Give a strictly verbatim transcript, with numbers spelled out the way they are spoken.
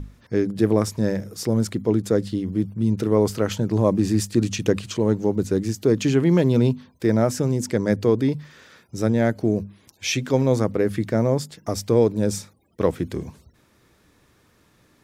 kde vlastne slovenskí policajti by, by im trvalo strašne dlho, aby zistili, či taký človek vôbec existuje. Čiže vymenili tie násilnícke metódy za nejakú šikovnosť a prefíkanosť a z toho dnes profitujú.